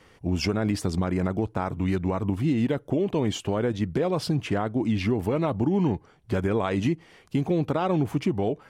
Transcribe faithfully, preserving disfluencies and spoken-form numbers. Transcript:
Os jornalistas Mariana Gotardo e Eduardo Vieira contam a história de Bela Santiago e Giovanna Bruno, de Adelaide, que encontraram no futebol